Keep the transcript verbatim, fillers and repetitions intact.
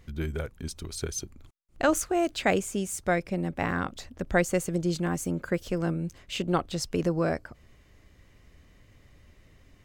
to do that is to assess it. Elsewhere, Tracy's spoken about the process of indigenising curriculum should not just be the work